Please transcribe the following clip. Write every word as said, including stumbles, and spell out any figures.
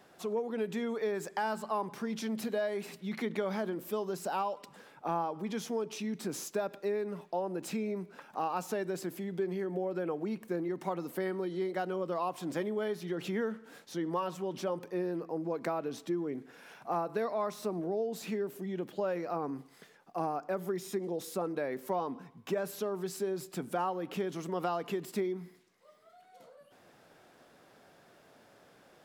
So what we're going to do is, as I'm preaching today, you could go ahead and fill this out. Uh, we just want you to step in on the team. Uh, I say this, if you've been here more than a week, then you're part of the family. You ain't got no other options anyways. You're here, so you might as well jump in on what God is doing. Uh, there are some roles here for you to play um, uh, every single Sunday, from guest services to Valley Kids. Where's my Valley Kids team?